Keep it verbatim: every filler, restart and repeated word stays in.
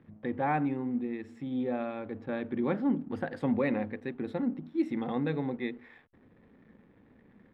Titanium decía, ¿cachai? Pero igual son, o sea, son buenas, ¿cachai? Pero son antiquísimas, onda como que